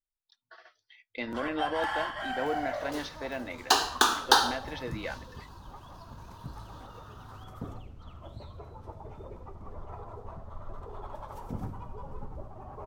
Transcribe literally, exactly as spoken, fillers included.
En donen la volta i veuen una estranya esfera negra, dos metres de diàmetre.